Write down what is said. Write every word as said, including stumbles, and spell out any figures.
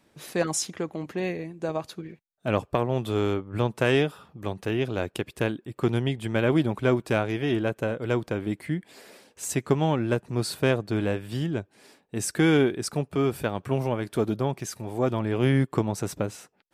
fait un cycle complet et d'avoir tout vu. Alors parlons de Blantyre, Blantyre, la capitale économique du Malawi, donc là où tu es arrivé et là, là où tu as vécu. C'est comment l'atmosphère de la ville? Est-ce que, est-ce qu'on peut faire un plongeon avec toi dedans? Qu'est-ce qu'on voit dans les rues? Comment ça se passe?